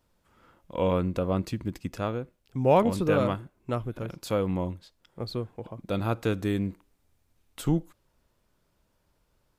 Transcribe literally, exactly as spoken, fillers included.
Und da war ein Typ mit Gitarre. Morgens oder ma- nachmittags? Äh, zwei Uhr morgens. Ach so, oha. Dann hat er den Zug